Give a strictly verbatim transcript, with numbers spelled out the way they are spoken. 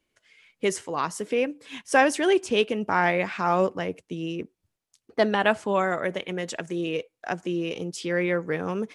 his philosophy. So I was really taken by how like the the metaphor or the image of the of the interior room